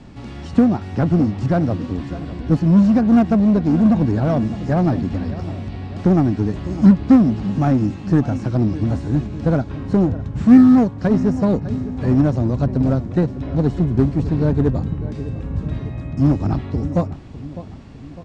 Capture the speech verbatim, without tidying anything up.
市長が逆に時間かけて、要するに短くなった分だけいろんなことやら、やらないといけないと。トーナメントでいっぷんまえに釣れた魚もいますよね。だからその分の大切さを、えー、皆さん分かってもらってまた一つ勉強していただければいいのかなとは